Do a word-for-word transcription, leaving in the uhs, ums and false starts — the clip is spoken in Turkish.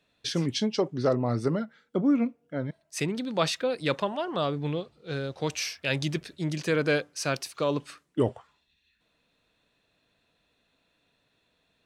Ulaşım için çok güzel malzeme. E buyurun yani. Senin gibi başka yapan var mı abi bunu e, koç? Yani gidip İngiltere'de sertifika alıp... Yok.